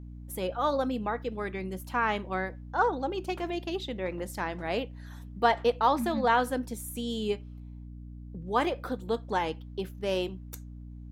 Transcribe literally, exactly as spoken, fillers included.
say, oh, let me market more during this time, or, oh, let me take a vacation during this time, right? But it also mm-hmm. allows them to see what it could look like if they